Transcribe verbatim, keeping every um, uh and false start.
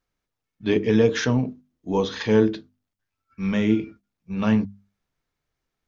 The election was held May ninth.